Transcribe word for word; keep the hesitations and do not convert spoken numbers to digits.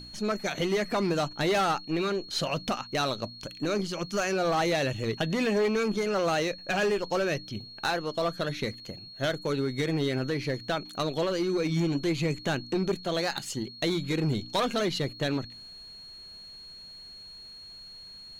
marka xilliya kamida ayaa niman socoto ah yaa la qabtay nimankii socotada in la laayaa la rabay hadii la rabay nimankii in la laayo waxa la qolabaatiin arba qolo kala sheegteen heerkooda way garanayeen haday sheegtaan ama qolada iyagu ay yihiin haday sheegtaan in birta laga asli ay garanayeen qolo kala sheegtaan marka